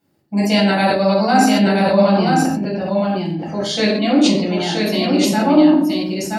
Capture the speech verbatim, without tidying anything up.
Где я нагадывала глаз, я нагадывала глаз до того момента. Фуршет не очень, ты меня, тебя интересовал, тебя интересовал.